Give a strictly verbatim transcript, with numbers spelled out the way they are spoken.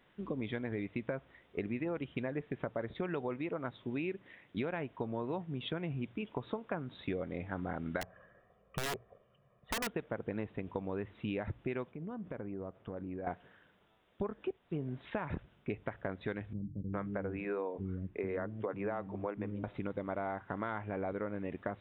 cinco millones de visitas. El video original ese desapareció, lo volvieron a subir y ahora hay como dos millones y pico. Son canciones, Amanda, que ya no te pertenecen, como decías, pero que no han perdido actualidad. ¿Por qué pensás que estas canciones no han perdido eh, actualidad, como Él me mira si no te amará jamás, La ladrona en el caso